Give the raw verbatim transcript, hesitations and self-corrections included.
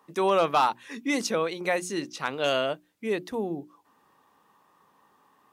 多了吧？月球应该是嫦娥、月兔。